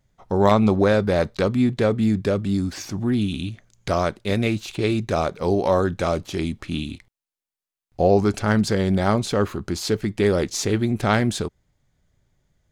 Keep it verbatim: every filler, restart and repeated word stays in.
or on the web at w w w dot three dot n h k dot o r dot j p. All the times I announce are for Pacific Daylight Saving Time, so